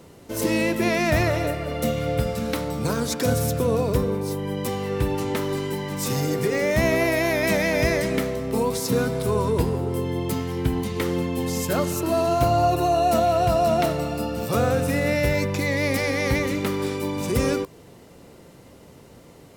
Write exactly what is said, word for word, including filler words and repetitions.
Тебе наш Господь, Тебе, Бог Святой, вся слава во веки.